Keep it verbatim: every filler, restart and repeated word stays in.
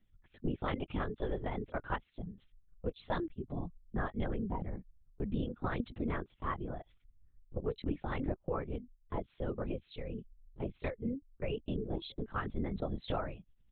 we find accounts of events or customs which some people, not knowing better, would be inclined to pronounce fabulous, but which we find recorded as sober history by certain great English and continental historians.